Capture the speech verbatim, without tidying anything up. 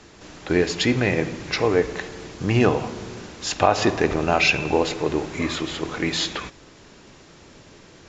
To jest čime je čovjek mio spasitelju našem Gospodu Isusu Hristu.